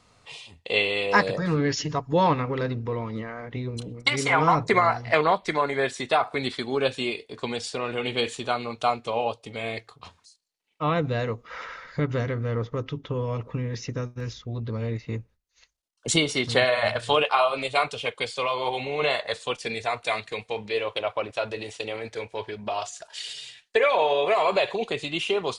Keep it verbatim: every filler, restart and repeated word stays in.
Ah, che E poi è un'università buona quella di Bologna, ri- sì, sì, è un'ottima, è rinomata. un'ottima università, quindi figurati come sono le università non tanto ottime, ecco. No, è vero, è vero, è vero, soprattutto alcune università del sud, magari sì. Sì, sì, c'è, Mm. for- ah, ogni tanto c'è questo luogo comune e forse ogni tanto è anche un po' vero che la qualità dell'insegnamento è un po' più bassa. Però, no, vabbè, comunque ti dicevo,